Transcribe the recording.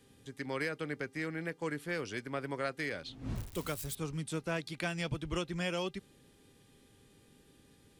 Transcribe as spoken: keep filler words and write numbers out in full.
Η τιμωρία των υπετίων είναι κορυφαίο ζήτημα δημοκρατίας. Το καθεστώς Μητσοτάκη κάνει από την πρώτη μέρα ό,τι